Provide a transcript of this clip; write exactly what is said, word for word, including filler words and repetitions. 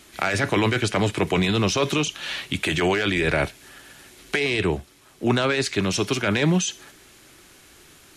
a esa Colombia que estamos proponiendo nosotros y que yo voy a liderar. Pero una vez que nosotros ganemos,